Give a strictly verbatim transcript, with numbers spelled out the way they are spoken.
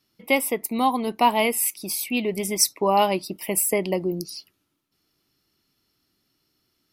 C'était cette morne paresse qui suit le désespoir et qui précède l'agonie.